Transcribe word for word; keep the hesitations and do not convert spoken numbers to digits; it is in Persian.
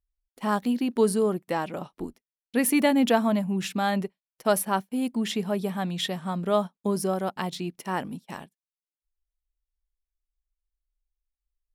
تغییری بزرگ در راه بود. رسیدن جهان هوشمند تا صفحه گوشی‌های همیشه همراه اوضاع را عجیب‌تر می‌کرد.